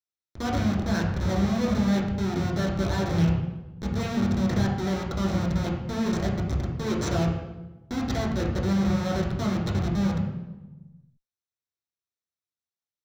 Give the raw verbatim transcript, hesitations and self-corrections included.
Starting with that, the moving right through Bedford Avenue, the brain between that level cosmic always effort to free itself, each effort that brings another twenty to the moon.